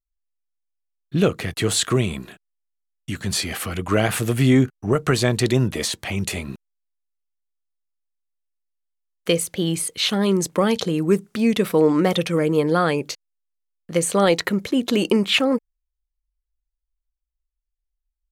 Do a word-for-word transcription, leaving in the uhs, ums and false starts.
Look at your screen. You can see a photograph of the view represented in this painting. This piece shines brightly with beautiful Mediterranean light. This light completely enchants